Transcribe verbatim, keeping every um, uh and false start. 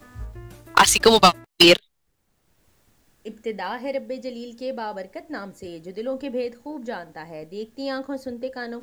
así como para vivir. इब्तिदा है रब्बे जलील के बाबरकत नाम से जो दिलों के भेद खूब जानता है, देखती आंखों सुनते कानों